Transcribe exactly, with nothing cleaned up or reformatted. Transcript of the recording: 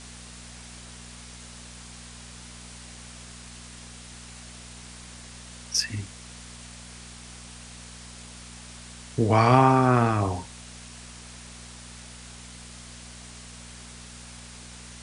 Sí. ¡Guau!